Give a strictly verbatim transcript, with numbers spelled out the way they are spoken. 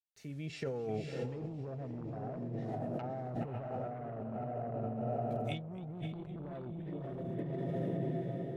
T V show. Maybe we'll have you have. Um,